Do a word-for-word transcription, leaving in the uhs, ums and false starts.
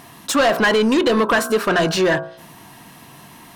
twelve na di new democracy day for Nigeria.